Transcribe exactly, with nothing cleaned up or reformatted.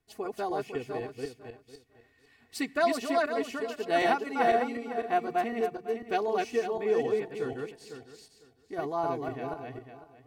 That's what fellowship is. See, fellowship in church today, how many of you have attended fellowship meals at church? Yeah, a lot of you have.